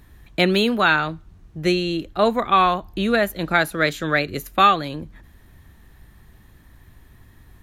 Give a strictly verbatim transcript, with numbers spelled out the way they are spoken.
And meanwhile, the overall U S incarceration rate is falling.